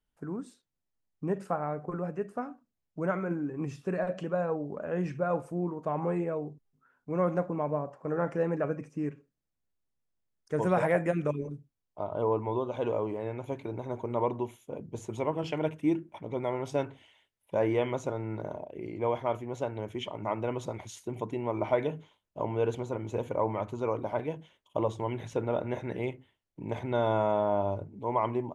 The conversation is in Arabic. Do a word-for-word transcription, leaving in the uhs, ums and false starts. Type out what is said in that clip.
فلوس، ندفع، كل واحد يدفع، ونعمل نشتري اكل بقى وعيش بقى وفول وطعميه و... ونقعد ناكل مع بعض. كنا بنعمل كده ايام الاعداد كتير، كانت هو بتبقى حاجات بصراحه جامده والله. آه، هو الموضوع ده حلو قوي. يعني انا فاكر ان احنا كنا برضو في، بس بصراحه ما كناش بنعملها كتير. احنا كنا بنعمل مثلا في ايام مثلا، آه، لو احنا عارفين مثلا ان مفيش عن- عندنا مثلا حصتين فاضيين ولا حاجه، او مدرس مثلا مسافر او معتذر ولا حاجه، خلاص نعمل حسابنا بقى ان احنا ايه، ان احنا نقوم عاملين